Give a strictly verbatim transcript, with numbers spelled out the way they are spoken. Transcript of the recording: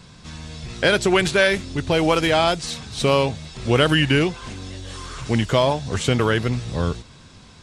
And it's a Wednesday. We play What Are the Odds? So whatever you do when you call or send a Raven or